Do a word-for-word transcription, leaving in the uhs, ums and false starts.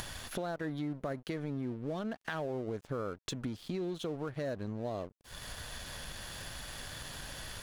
flatter you by giving you one hour with her to be heels over head in love.